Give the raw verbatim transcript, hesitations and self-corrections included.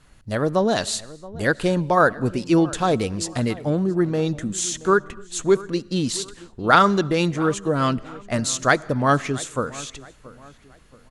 Nevertheless, there came Bart with the ill tidings, and it only remained to skirt swiftly east, round the dangerous ground, and strike the marshes first.